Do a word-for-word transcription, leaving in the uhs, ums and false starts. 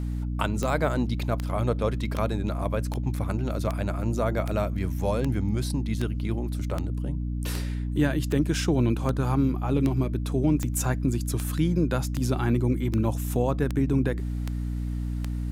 Ansage an die knapp dreihundert Leute, die gerade in den Arbeitsgruppen verhandeln, also eine Ansage à la, wir wollen, wir müssen diese Regierung zustande bringen? Ja, ich denke schon. Und heute haben alle nochmal betont, sie zeigten sich zufrieden, dass diese Einigung eben noch vor der Bildung der